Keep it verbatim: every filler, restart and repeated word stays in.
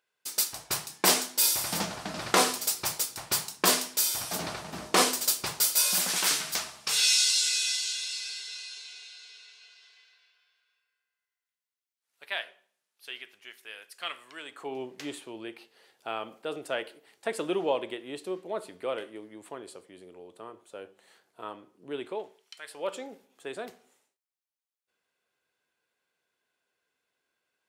Okay, so you get the drift there. It's kind of a really cool, useful lick. Um, doesn't take, takes a little while to get used to it, but once you've got it, you'll, you'll find yourself using it all the time. So, um, really cool. Thanks for watching. See you soon.